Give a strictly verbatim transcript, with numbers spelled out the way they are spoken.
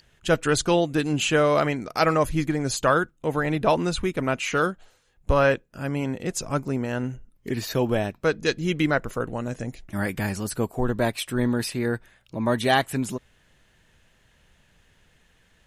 Jeff Driscoll didn't show. I mean, I don't know if he's getting the start over Andy Dalton this week. I'm not sure. But, I mean, it's ugly, man. It is so bad. But th- he'd be my preferred one, I think. All right, guys, let's go quarterback streamers here. Lamar Jackson's...